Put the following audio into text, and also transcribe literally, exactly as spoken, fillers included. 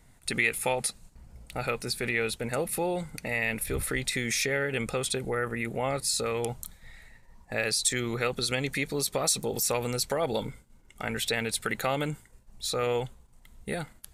to be at fault. I hope this video has been helpful, and feel free to share it and post it wherever you want so as to help as many people as possible with solving this problem. I understand it's pretty common, so yeah.